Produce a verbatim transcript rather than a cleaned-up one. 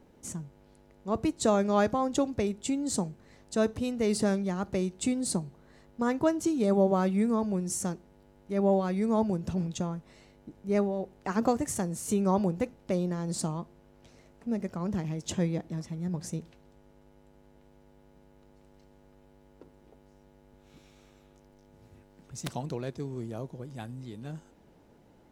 神，我必在外邦中被尊崇，在遍地上也被尊崇。萬軍之耶和華與我們神，耶和華與我們同在。耶和雅各的神是我們的避難所。今日嘅講題係脆弱，有請殷牧師。平時講道咧都會有一個引言啦，